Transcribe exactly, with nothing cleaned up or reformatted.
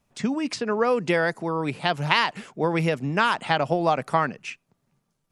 Two weeks in a row, Derek, where we have had, where we have not had a whole lot of carnage.